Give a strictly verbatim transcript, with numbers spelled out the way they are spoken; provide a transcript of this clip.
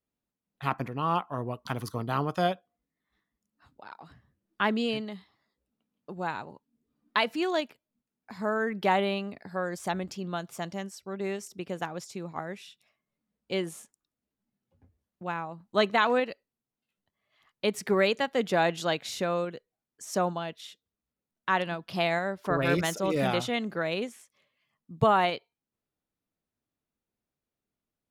happened or not, or what kind of was going down with it. Wow. I mean, wow. I feel like her getting her seventeen-month sentence reduced because that was too harsh is, wow. Like, that would, it's great that the judge, like, showed so much, I don't know, care for grace, her mental yeah. condition, grace, but